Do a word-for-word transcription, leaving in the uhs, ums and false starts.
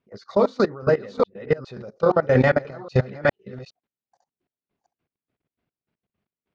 is closely related to the thermodynamic activity of